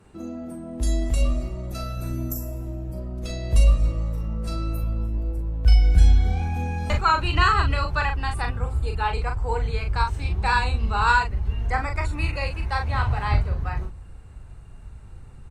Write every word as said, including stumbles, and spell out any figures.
देखो अभी ना हमने ऊपर अपना सनरूफ ये गाड़ी का खोल लिया काफी टाइम बाद। जब मैं कश्मीर गई थी तब यहाँ पर आए थे ऊपर।